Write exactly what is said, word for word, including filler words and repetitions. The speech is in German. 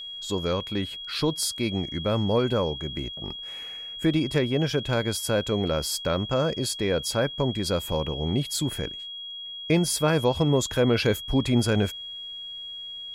so wörtlich Schutz gegenüber Moldau gebeten. Für die italienische Tageszeitung La Stampa ist der Zeitpunkt dieser Forderung nicht zufällig. In zwei Wochen muss Kreml-Chef Putin seine